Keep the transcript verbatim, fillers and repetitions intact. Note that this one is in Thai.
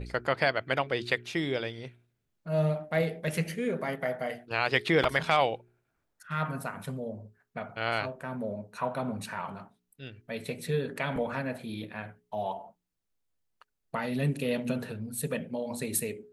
ก็ก็แค่แบบไม่ต้องไปเช็คชื่ออะไรอย่างงี้เออไปไปเช็คชื่อไปไปไปนะเช็คชื่อแล้วไม่เข้าข้ามมันสามชั่วโมงแบบอ่เข้าาเก้าโมงเข้าเก้าโมงเช้าเนาะอืมไปเช็คชื่อเก้าโมงห้านาทีอ่ะออกไปเล่นเกมจนถึงสิบเอ็ดโมงสี่สิบ